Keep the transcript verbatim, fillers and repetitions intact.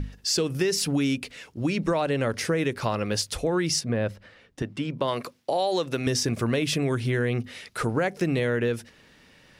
So this week, we brought in our trade economist, Tori Smith, to debunk all of the misinformation we're hearing, correct the narrative.